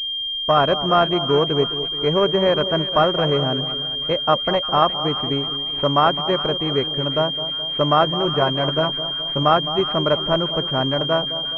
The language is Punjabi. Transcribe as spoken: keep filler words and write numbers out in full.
ਭਾਰਤ ਮਾਂ ਦੀ ਗੋਦ ਵਿੱਚ ਕਿਹੋ ਜਿਹੇ ਰਤਨ ਪਲ ਰਹੇ ਹਨ, ਇਹ ਆਪਣੇ ਆਪ ਵਿੱਚ ਵੀ ਸਮਾਜ ਦੇ ਪ੍ਰਤੀ ਵੇਖਣ ਦਾ, ਸਮਾਜ ਨੂੰ ਜਾਣਨ ਦਾ, ਸਮਾਜ ਦੀ ਸਮਰੱਥਾ ਨੂੰ ਪਛਾਣਨ ਦਾ